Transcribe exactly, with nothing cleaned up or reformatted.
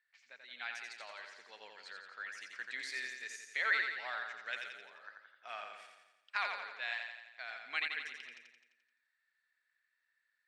that the United States dollar is the global reserve currency, produces this very large reservoir of power that uh, money printing can